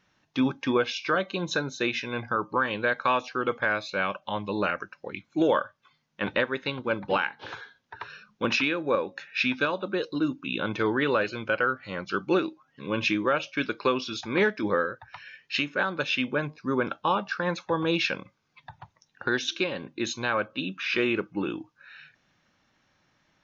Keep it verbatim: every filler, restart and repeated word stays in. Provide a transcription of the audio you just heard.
due to a striking sensation in her brain that caused her to pass out on the laboratory floor, and everything went black. When she awoke, she felt a bit loopy until realizing that her hands were blue, and when she rushed to the closest mirror to her, she found that she went through an odd transformation. Her skin is now a deep shade of blue.